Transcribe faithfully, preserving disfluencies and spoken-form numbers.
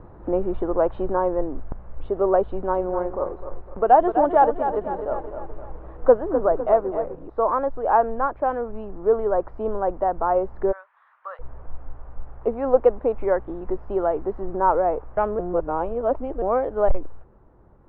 Makes you she look like she's not even, she look like she's not even wearing clothes. But I just want y'all to see the difference though, because this is like everywhere. So honestly, I'm not trying to be really like seem like that biased girl, but if you look at the patriarchy, you can see like this is not right. I'm really let's need more like